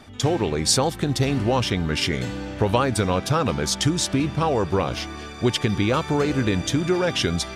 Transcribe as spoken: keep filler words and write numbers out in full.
totally self-contained washing machine provides an autonomous two-speed power brush, which can be operated in two directions